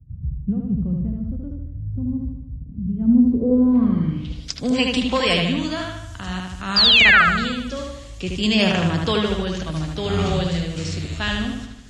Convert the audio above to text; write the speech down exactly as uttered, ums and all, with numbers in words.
lógico, o sea, nosotros somos, digamos, un, un equipo de ayuda a, al tratamiento que tiene el reumatólogo, el traumatólogo, el neurocirujano,